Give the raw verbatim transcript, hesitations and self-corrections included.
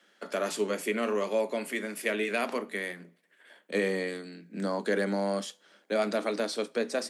Contactar a sus vecinos, ruego confidencialidad porque eh, no queremos levantar faltas sospechas